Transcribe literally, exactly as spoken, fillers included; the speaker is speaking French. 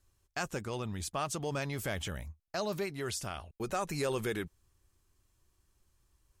Ethical and responsible manufacturing. Elevate your style without the elevated